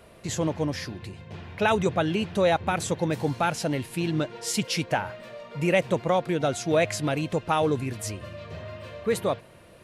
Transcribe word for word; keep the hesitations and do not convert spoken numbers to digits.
si sono conosciuti. Claudio Pallitto è apparso come comparsa nel film Siccità, diretto proprio dal suo ex marito Paolo Virzì. Questo ha